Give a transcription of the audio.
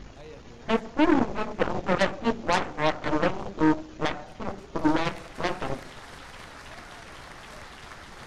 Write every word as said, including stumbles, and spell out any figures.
As we begin to interactive whiteboard and ready to like